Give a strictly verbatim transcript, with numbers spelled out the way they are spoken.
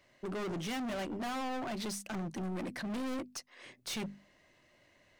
we go to the gym, they're like, no, I just, I don't think I'm going to commit to